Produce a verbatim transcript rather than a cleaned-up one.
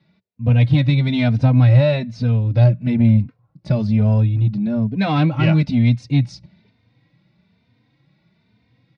but I can't think of any off the top of my head. So that maybe tells you all you need to know. But no, I'm I'm yeah. with you. It's it's